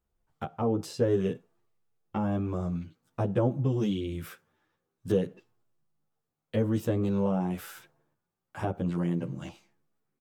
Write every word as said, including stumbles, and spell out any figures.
I would say that I'm, um, I don't believe that everything in life happens randomly.